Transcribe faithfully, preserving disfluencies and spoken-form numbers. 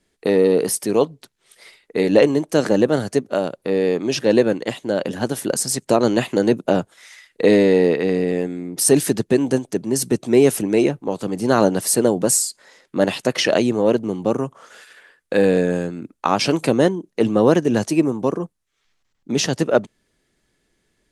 آه، استيراد. آه، لان انت غالبا هتبقى آه، مش غالبا، احنا الهدف الاساسي بتاعنا ان احنا نبقى سيلف ديبندنت بنسبة مية في المية، معتمدين على نفسنا وبس، ما نحتاجش اي موارد من بره. آم، عشان كمان الموارد اللي هتيجي من بره مش هتبقى